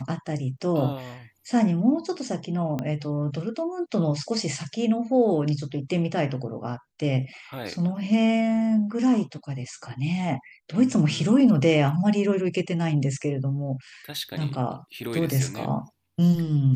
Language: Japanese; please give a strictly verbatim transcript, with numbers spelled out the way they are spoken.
あったりと、あさらにもうちょっと先の、えっと、ドルトムントの少し先の方にちょっと行ってみたいところがあって、あ、はい。その辺ぐらいとかですかね。うードイツも広いん。ので、あんまりいろいろ行けてないんですけれども、確かになんか、どうで広いですよね。すか？うん。